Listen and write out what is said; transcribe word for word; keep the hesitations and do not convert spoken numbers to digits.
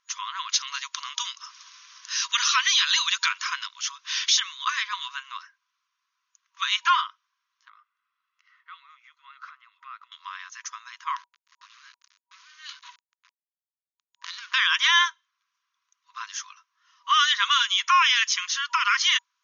床让我撑的就不能动了。我这含着眼泪我就感叹呢，我说是母爱让我温暖，伟大，对吧？然后我用余光就看见我爸跟我妈呀在穿外套。干啥去？我爸就说了，啊那什么，你大爷请吃大闸蟹。